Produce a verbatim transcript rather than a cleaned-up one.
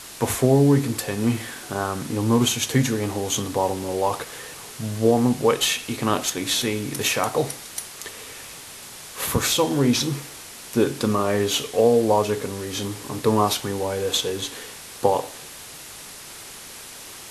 Before we continue, um, you'll notice there's two drain holes in the bottom of the lock, one of which you can actually see the shackle. For some reason that denies all logic and reason, and don't ask me why this is, but